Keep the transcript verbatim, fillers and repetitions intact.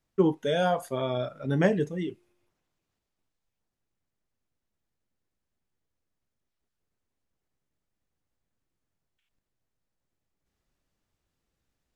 وبتاع، فانا مالي طيب.